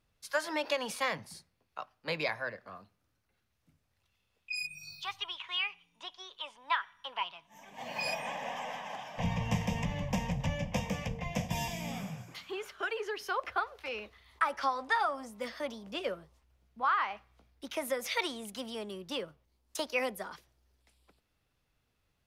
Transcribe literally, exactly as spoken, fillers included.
This doesn't make any sense. Oh, maybe I heard it wrong. Just to be clear, Dickie is not invited. These hoodies are so comfy. I call those the hoodie do. Why? Because those hoodies give you a new do. Take your hoods off.